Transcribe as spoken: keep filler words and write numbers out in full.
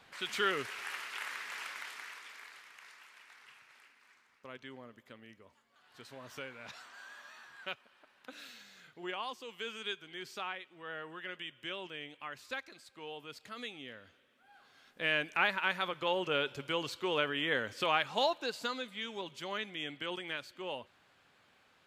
It's the truth. But I do want to become Eagle. Just want to say that. We also visited the new site where we're going to be building our second school this coming year. And I, I have a goal to, to build a school every year. So I hope that some of you will join me in building that school.